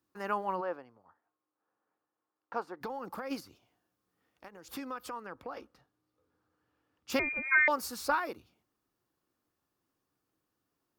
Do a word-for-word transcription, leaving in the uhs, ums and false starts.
and they don't want to live anymore. Because they're going crazy. And there's too much on their plate. Change in society.